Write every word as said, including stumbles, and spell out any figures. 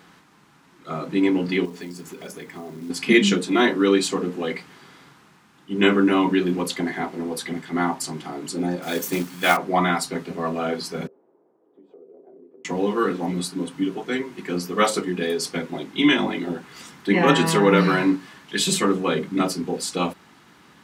uh, being able to deal with things as, as they come. And this Cage show tonight really sort of like, you never know really what's going to happen or what's going to come out sometimes. And I, I think that one aspect of our lives that we sort of don't have any control over is almost the most beautiful thing, because the rest of your day is spent like emailing or doing yeah. budgets or whatever, and it's just sort of like nuts and bolts stuff.